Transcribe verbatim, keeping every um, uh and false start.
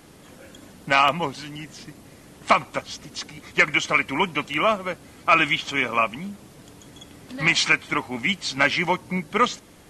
Námořníci. Fantastický. Jak dostali tu loď do té lahve. Ale víš, co je hlavní? Ne. Myslet trochu víc na životní prostředí.